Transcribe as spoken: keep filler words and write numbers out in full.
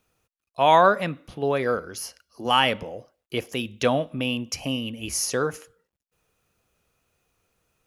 Are employers liable if they don't maintain a surf